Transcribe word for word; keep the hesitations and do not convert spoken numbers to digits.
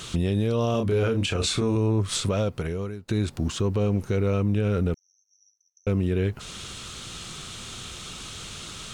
měnila během času své priority způsobem, která mě ne míry